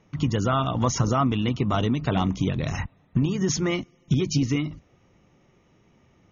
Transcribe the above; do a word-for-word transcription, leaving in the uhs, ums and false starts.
की जजा व सजा मिलने के बारे में कलाम किया गया है। नीज इसमें ये चीजें